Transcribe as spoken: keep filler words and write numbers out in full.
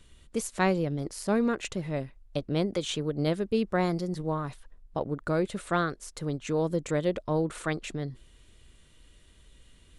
This failure meant so much to her. It meant that she would never be Brandon's wife, but would go to France to endure the dreaded old Frenchman.